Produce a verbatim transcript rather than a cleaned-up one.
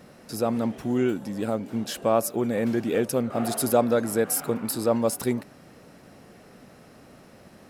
Zusammen am Pool, die, die hatten Spaß ohne Ende. Die Eltern haben sich zusammen da gesetzt, konnten zusammen was trinken.